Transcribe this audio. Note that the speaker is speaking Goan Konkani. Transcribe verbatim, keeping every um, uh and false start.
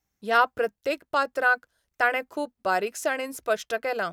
ह्या प्रत्येक पात्रांक ताणें खूब बारीकसाणेन स्पश्ट केलां.